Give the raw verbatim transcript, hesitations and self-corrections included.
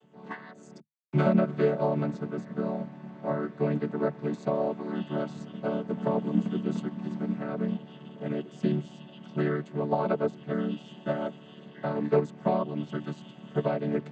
passed. None of the elements of this bill are going to directly solve or address uh, the problems the district has been having. And it seems clear to a lot of us parents that um, those problems are just providing a